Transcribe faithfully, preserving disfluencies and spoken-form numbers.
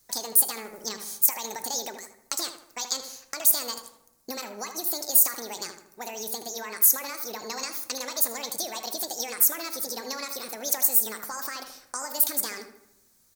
okay, then sit down and, you know, start writing the book today, you go, well, I can't, right? And understand that no matter what you think is stopping you right now, whether you think that you are not smart enough, you don't know enough, I mean, there might be some learning to do, right? But if you think that you're not smart enough, you think you don't know enough, you don't have the resources, you're not qualified, all of this comes down